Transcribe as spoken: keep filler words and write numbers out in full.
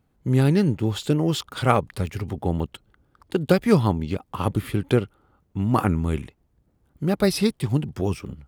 میانین دوستن اوس خراب تجربہٕ گوٚمت تہٕ دپیوہم یہ آبہٕ فلٹر مہ ان مٔلۍ۔ مےٚ پزِہا تِہُند بوزُن۔